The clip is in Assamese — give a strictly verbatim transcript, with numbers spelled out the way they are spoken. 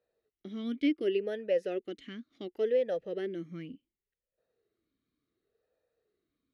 হওঁতে কলিমন বেজৰ কথা সকলোৱে নভবা নহয়।